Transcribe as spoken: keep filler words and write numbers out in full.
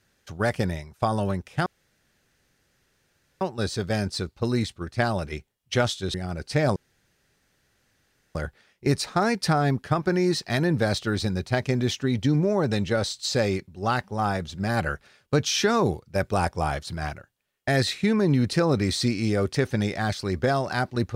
reckoning following countless events of police brutality. Justice Breonna Taylor. It's high time companies and investors in the tech industry do more than just say Black Lives Matter, but show that Black Lives matter. As Human Utility C E O Tiffany Ashley Bell aptly put